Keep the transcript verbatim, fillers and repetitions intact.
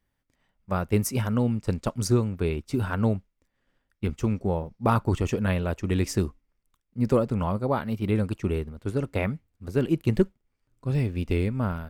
và tiến sĩ Hán Nôm Trần Trọng Dương về chữ Hán Nôm. Điểm chung của ba cuộc trò chuyện này là chủ đề lịch sử. Như tôi đã từng nói với các bạn ấy, thì đây là cái chủ đề mà tôi rất là kém và rất là ít kiến thức. Có thể vì thế mà